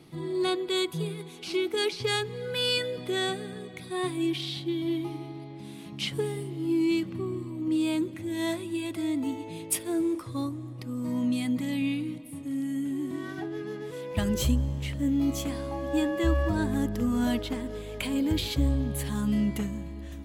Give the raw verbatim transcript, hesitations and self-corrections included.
蓝的天是个生命的开始，春雨不眠，隔夜的你曾空独眠的日子，让青春娇艳的花朵绽开了深藏的